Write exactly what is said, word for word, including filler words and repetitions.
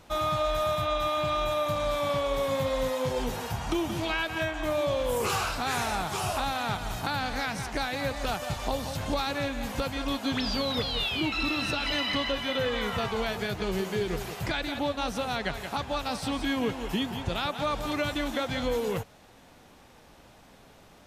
Do Flamengo! Ah, ah, Arrascaeta aos quarenta minutos de jogo, no cruzamento da direita do Everton Ribeiro, carimbou na zaga, a bola subiu, entrava por ali o Gabigol.